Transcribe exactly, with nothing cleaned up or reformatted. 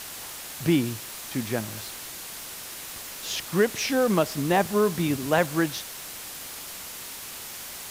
be too generous. Scripture must never be leveraged